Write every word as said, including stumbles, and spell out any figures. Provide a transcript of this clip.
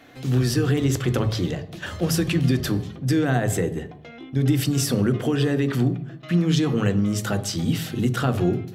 Vous aurez l'esprit tranquille. On s'occupe de tout, de A à Z. Nous définissons le projet avec vous, puis nous gérons l'administratif, les travaux,